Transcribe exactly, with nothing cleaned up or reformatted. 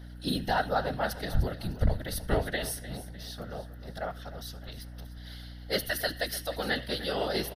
Y dado además que es work in progress, progress, solo he trabajado sobre esto. Este es el texto con el que yo